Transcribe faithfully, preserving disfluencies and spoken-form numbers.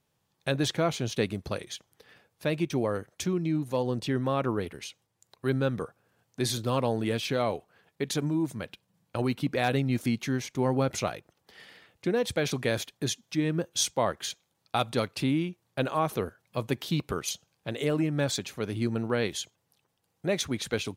and discussions taking place. Thank you to our two new volunteer moderators. Remember, this is not only a show, it's a movement, and we keep adding new features to our website. Tonight's special guest is Jim Sparks, abductee and author of The Keepers, an alien message for the human race. Next week's special